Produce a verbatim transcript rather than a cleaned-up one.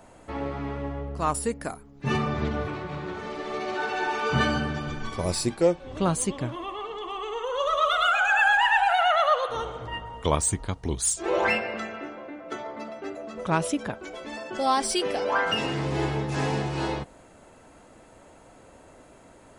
Klasika. Klasika. Klasika. Klasika plus. Klasika. Klasika.